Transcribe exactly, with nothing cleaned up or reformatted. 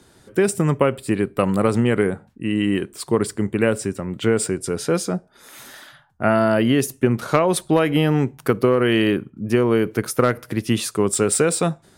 Тесты на Puppeteer, там, на размеры и скорость компиляции там, джей эс и си эс эс. Есть Penthouse плагин, который делает экстракт критического си эс эс.